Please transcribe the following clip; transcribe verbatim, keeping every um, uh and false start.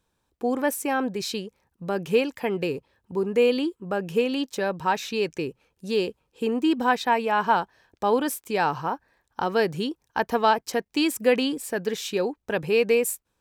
पूर्वस्यां दिशि बघेलखण्डे बुन्देली बघेली च भाष्येते, ये हिन्दीभाषायाः पौरस्त्याः, अवधी अथवा छत्तीसगढ़ी सदृश्यौ प्रभेदे स्तः।